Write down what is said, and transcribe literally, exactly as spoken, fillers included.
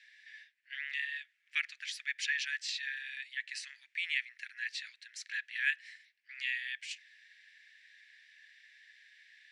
Warto też sobie przejrzeć, jakie są opinie w internecie o tym sklepie.